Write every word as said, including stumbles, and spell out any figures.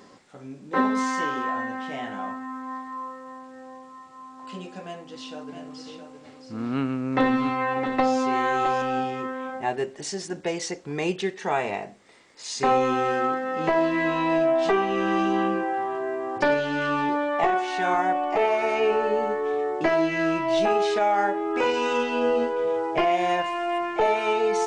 from middle C on the piano. Can you come in and just show the middle C? Mm-hmm. C. Now that this is the basic major triad. C, E, G, D, F sharp, A, E, G sharp, B, F, A,